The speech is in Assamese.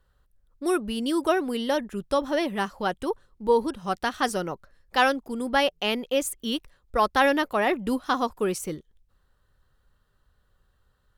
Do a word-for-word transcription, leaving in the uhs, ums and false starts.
মোৰ বিনিয়োগৰ মূল্য দ্ৰুতভাৱে হ্ৰাস হোৱাটো বহুত হতাশাজনক কাৰণ কোনোবাই এন এছ ইক প্ৰতাৰণা কৰাৰ দুঃসাহস কৰিছিল।